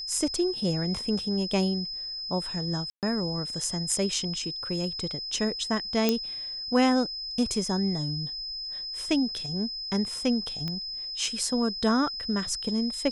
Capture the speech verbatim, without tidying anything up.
Sitting here and thinking again of her lover or of the sensation she'd created at church that day, well, it is unknown. Thinking and thinking, she saw a dark masculine figure